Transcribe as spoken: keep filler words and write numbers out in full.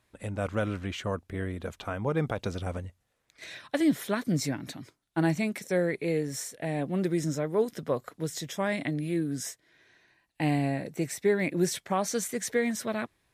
in that relatively short period of time. What impact does it have on you? I think it flattens you, Anton. And I think there is, uh, one of the reasons I wrote the book was to try and use uh, the experience, it was to process the experience, what happened.